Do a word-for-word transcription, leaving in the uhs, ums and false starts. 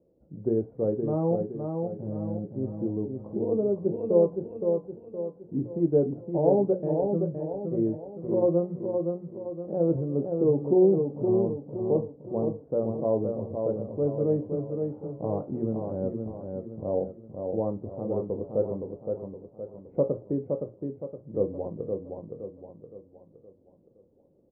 this right this now. Right now, and if you look closer at the shot, the shot, the shot, we see that we see all the action, all the action is frozen, frozen, frozen. Everything looks so cool, so cool. Cost one seven thousand second flash duration. Uh, even at well, one to hundred of a second of a second of a second. Shutter speed, shutter speed, shutter speed. Does wonder, does wonder, does wonder, does wonder.